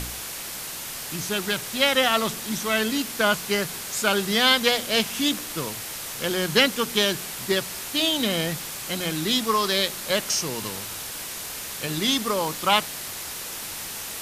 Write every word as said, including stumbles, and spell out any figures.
Y se refiere a los israelitas que salían de Egipto, el evento que define en el libro de Éxodo. El libro trata